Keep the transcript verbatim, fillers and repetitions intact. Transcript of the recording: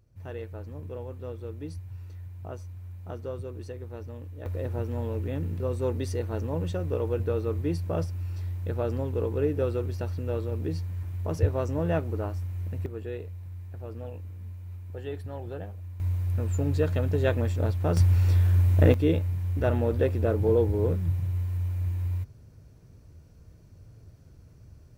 طریق اف از نول برابر دو هزار و بیست از از دو هزار و بیست یک اف از نول یک اف از نول بگیریم دو هزار و بیست اف از نول میشه برابر دو هزار و بیست. پس اف از نول برابر دو هزار و بیست تقسیم دو هزار و بیست. پس اف از نول یک بوده است. یعنی که به جای اف از نول به جای x نول گذاریم فونکسیا قیمتش یک میشه است. پس یعنی که در معادله که در بالا بود